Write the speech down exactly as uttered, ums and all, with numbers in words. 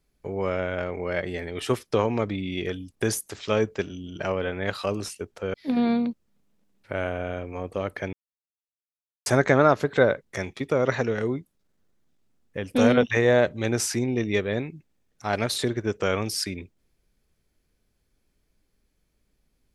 و- ويعني وشفت هما بي التست فلايت الأولانية خالص للطيارة. امم. فالموضوع كان، بس أنا كمان على فكرة كان في طيارة حلوة قوي، الطيارة امم. اللي هي من الصين لليابان على نفس شركة الطيران الصيني.